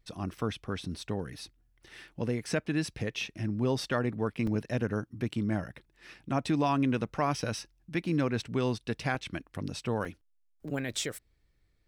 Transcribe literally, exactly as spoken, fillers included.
on first-person stories. Well, they accepted his pitch, and Will started working with editor Vicki Merrick. Not too long into the process, Vicki noticed Will's detachment from the story. When it's your